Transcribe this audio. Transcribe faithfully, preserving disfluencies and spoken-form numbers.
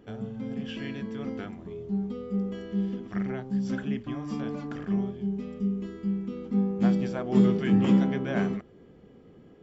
решили твердо мы. Враг захлебнется кровью, нас не забудут никогда.